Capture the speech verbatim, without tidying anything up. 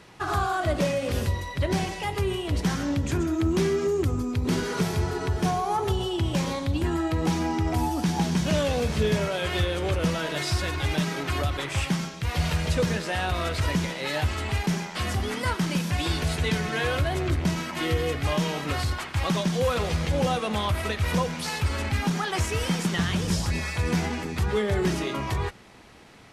Holiday to make our dreams come true for me and you. Oh dear, oh dear, what a load of sentimental rubbish. Took us hours to get here. It's a lovely beach there, Roland. Yeah, marvellous. I got oil all over my flip-flops. Well, the sea's nice. Where is it?